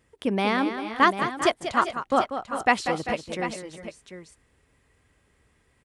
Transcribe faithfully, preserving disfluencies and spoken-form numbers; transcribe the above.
Thank you, ma'am. That's a tip-top book, especially the pictures.